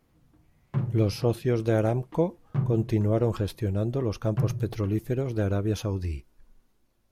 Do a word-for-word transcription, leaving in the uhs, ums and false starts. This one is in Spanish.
Los socios de Aramco continuaron gestionando los campos petrolíferos de Arabia Saudí.